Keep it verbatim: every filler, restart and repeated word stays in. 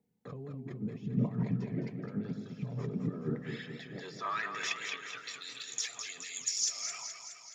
Cohen commissioned architect Ernest Schaufelberg to design the Italian style.